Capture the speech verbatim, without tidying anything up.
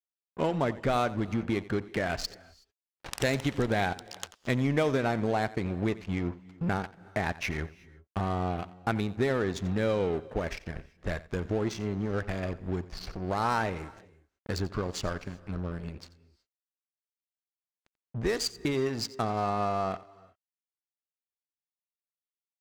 Oh my God, would you be a good guest? Thank you for that. And you know that I'm laughing with you, not at you. Uh, I mean, there is no question that the voice in your head would thrive as a drill sergeant in the Marines. This is uh,